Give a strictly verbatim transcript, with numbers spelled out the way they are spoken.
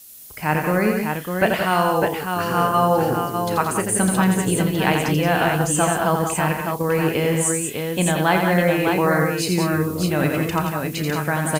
category, category, but how, but how, how toxic sometimes even the idea of the self-help category is in a library or to, you know, if you're talking to your friends, like,